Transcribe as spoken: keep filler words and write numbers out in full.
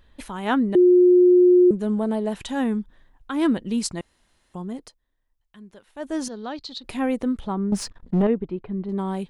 If I am no than when I left home, I am at least no from it, and that feathers are lighter to carry than plums, nobody can deny.